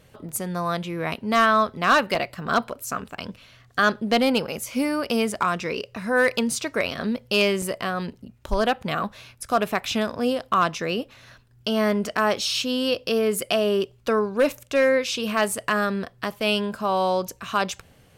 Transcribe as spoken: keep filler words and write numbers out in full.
It's in the laundry right now. Now I've got to come up with something. Um, but anyways, who is Audrey? Her Instagram is, um, pull it up now. It's called Affectionately Audrey. And uh, she is a thrifter. She has um, a thing called Hodge